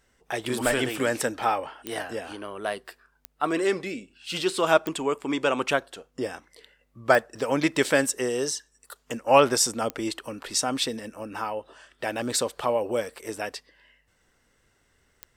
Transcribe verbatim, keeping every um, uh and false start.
I use my influence and power. Yeah, yeah. You know, like, I'm an M D. She just so happened to work for me, but I'm attracted to her. Yeah. But the only difference is, and all this is now based on presumption and on how dynamics of power work, is that